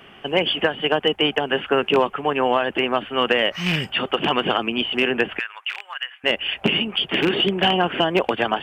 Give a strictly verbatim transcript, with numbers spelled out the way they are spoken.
ね、日差しが出ていたんですけど、今日は雲に覆われていますので、はい、ちょっと寒さが身に染みるんですけれども、今日はですね、天気通信大学さんにお邪魔